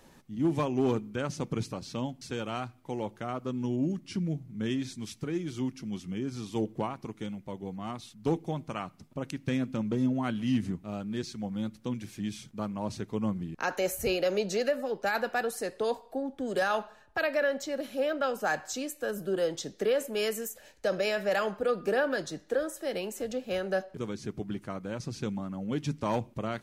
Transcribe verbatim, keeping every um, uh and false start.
E o valor dessa prestação será colocada no último mês, nos três últimos meses, ou quatro, quem não pagou março, do contrato, para que tenha também um alívio ah, nesse momento tão difícil da nossa economia. A terceira medida é voltada para o setor cultural. Para garantir renda aos artistas durante três meses, também haverá um programa de transferência de renda. Vai ser publicado essa semana um edital para